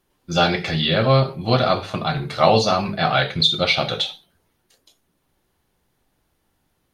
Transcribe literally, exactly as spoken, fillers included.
Seine Karriere wurde aber von einem grausamen Ereignis überschattet.